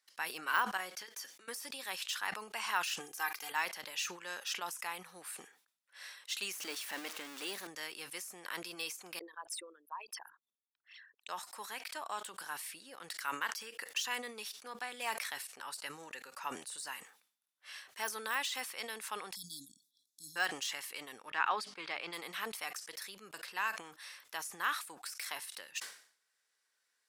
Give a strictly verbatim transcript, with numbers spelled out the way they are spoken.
bei ihm arbeitet, müsse die Rechtschreibung beherrschen, sagt der Leiter der Schule Schloss Gainhofen. Schließlich vermitteln Lehrende ihr Wissen an die nächsten Generationen weiter. Doch korrekte Orthographie und Grammatik scheinen nicht nur bei Lehrkräften aus der Mode gekommen zu sein. PersonalchefInnen von Unternehmen, BehördenchefInnen oder AusbilderInnen in Handwerksbetrieben beklagen, dass Nachwuchskräfte